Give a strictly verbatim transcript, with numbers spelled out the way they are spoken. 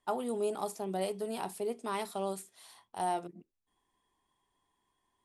اول يومين اصلا بلاقي الدنيا قفلت معايا خلاص. آه،